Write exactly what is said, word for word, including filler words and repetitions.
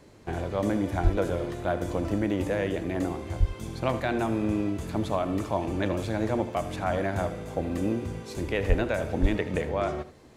แล้วก็ไม่มีทางที่เราจะกลายเป็นคนที่ไม่ดีได้อย่างแน่นอนครับสำหรับการนำคำสอนของในหลวงรัชกาลที่เข้ามาปรับใช้นะครับผมสังเกตเห็นตั้งแต่ผมยังเด็กๆว่า